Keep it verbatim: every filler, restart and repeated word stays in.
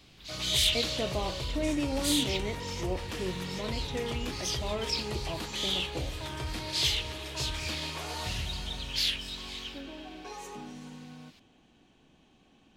It's about twenty-one minutes walk to Monetary Authority of Singapore.